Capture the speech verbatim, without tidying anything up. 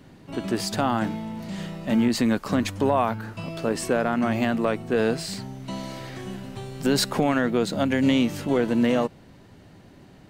at this time. And using a clinch block, I'll place that on my hand like this. This corner goes underneath where the nail